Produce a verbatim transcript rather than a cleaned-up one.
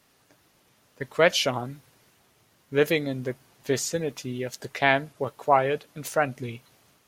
The Quechan living in the vicinity of the camp were quiet and friendly.